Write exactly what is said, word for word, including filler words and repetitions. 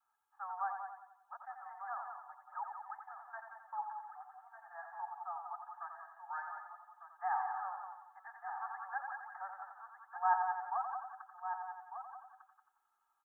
Last month, last month.